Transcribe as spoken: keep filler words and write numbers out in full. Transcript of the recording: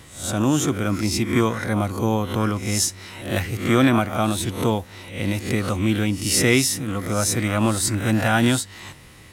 su anuncio, pero en principio remarcó todo lo que es la gestión, enmarcado, ¿no es cierto?, en este dos mil veintiséis, lo que va a ser, digamos, los cincuenta años